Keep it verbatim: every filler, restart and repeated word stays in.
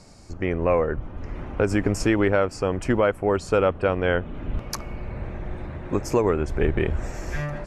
is being lowered. As you can see, we have some two by fours set up down there. Let's lower this baby.